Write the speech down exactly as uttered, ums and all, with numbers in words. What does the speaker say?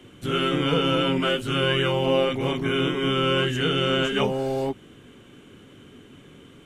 自没自由国歌是有